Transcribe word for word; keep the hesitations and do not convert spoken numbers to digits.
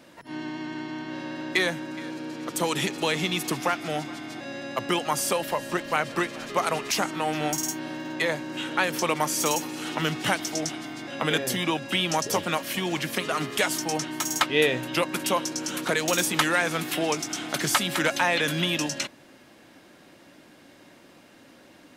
Yeah, I told Hit Boy he needs to rap more. I built myself up brick by brick, but I don't trap no more. Yeah, I ain't full of myself, I'm impactful. I'm in yeah. a two-door beam, I'm topping up fuel, what you think that I'm gas for? Yeah. Drop the top, cause they wanna see me rise and fall. I can see through the eye of the needle.